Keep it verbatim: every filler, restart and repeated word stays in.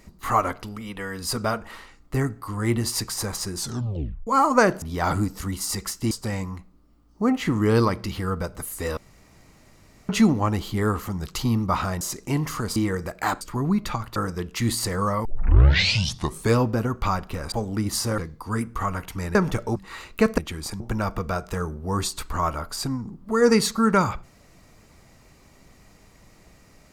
product leaders about their greatest successes. While that Yahoo three sixty thing, wouldn't you really like to hear about the fail? Would you want to hear from the team behind Interest or the apps where we talked to the Juicero, the Fail Better podcast, Lisa, a great product manager, them to open, get the managers and open up about their worst products and where they screwed up.